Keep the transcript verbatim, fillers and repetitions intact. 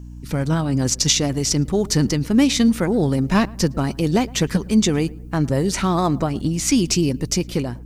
for allowing us to share this important information for all impacted by electrical injury and those harmed by E C T in particular.